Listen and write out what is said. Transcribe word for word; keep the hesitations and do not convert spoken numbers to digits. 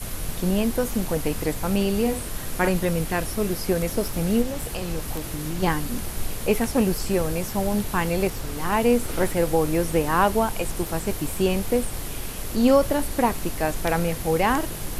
quinientas cincuenta y tres familias para implementar soluciones sostenibles en lo cotidiano. Esas soluciones son paneles solares, reservorios de agua, estufas eficientes y otras prácticas para mejorar